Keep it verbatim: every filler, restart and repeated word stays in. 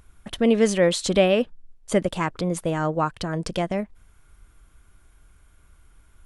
"Not many visitors today," said the captain as they all walked on together.